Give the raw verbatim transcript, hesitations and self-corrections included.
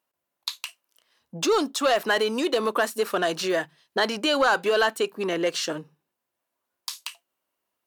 June twelfth na the New Democracy Day for Nigeria. Na the day where Abiola take win election.